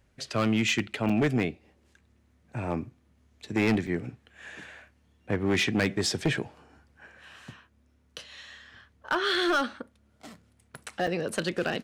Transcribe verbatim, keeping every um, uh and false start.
Next time you should come with me um, to the interview, and maybe we should make this official. Ah, I think that's such a good idea.